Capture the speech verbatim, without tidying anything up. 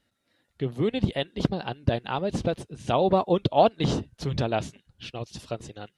Gewöhne dich endlich mal an, deinen Arbeitsplatz sauber und ordentlich zu hinterlassen, schnauzte Franz ihn an.